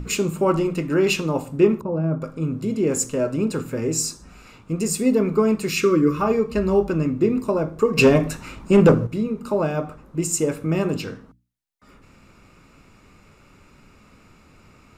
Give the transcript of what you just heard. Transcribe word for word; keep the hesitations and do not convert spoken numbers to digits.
For the integration of BIMCollab in D D S C A D interface. In this video I'm going to show you how you can open a BIMCollab project in the BIMCollab B C F Manager.